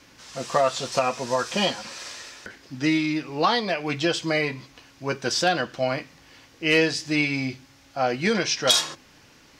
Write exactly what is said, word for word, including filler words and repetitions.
across the top of our can. The line that we just made with the center point is the uh, unistrut.